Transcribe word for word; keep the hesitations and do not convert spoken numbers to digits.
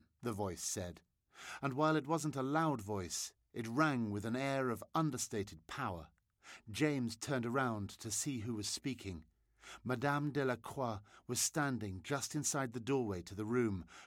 the voice said, and while it wasn't a loud voice, it rang with an air of understated power. James turned around to see who was speaking. Madame Delacroix was standing just inside the doorway to the room,